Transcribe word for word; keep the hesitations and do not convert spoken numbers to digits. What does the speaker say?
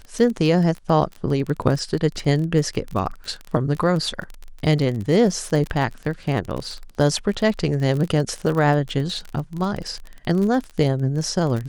Cynthia had thoughtfully requested a tin biscuit box from the grocer, and in this they packed their candles, thus protecting them against the ravages of mice, and left them in the cellar